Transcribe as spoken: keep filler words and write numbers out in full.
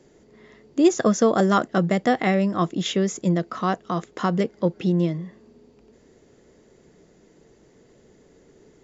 this also allowed A better airing of issues in the court of public opinion